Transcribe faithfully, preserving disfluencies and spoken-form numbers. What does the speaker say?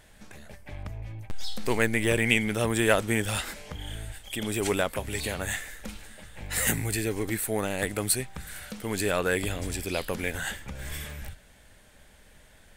तो मैं इतनी गहरी नींद में था, मुझे याद भी नहीं था कि मुझे वो लैपटॉप लेके आना है। मुझे जब अभी फ़ोन आया एकदम से, तो मुझे याद आया कि हाँ मुझे तो लैपटॉप लेना है।